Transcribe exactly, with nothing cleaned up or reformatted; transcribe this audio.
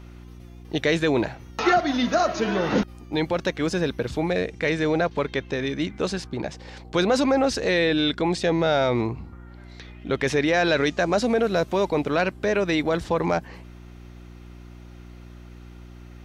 Y caes de una. ¡Qué habilidad, señor! No importa que uses el perfume, caes de una porque te di dos espinas. Pues más o menos el... ¿Cómo se llama? Lo que sería la ruedita, más o menos la puedo controlar, pero de igual forma...